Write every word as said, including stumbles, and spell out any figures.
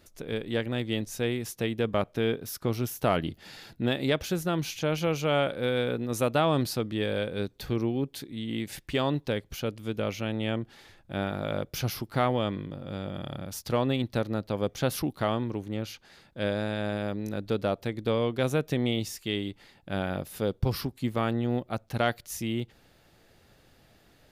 jak najwięcej z tej debaty skorzystali. Ja przyznam szczerze, że no, zadałem sobie trud i w piątek przed wydarzeniem e, przeszukałem e, strony internetowe, przeszukałem również e, dodatek do Gazety Miejskiej e, w poszukiwaniu atrakcji